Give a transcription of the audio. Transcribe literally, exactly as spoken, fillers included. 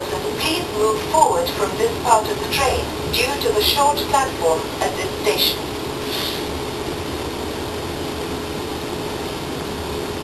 Please move forward from this part of the train due to the short platform at this station.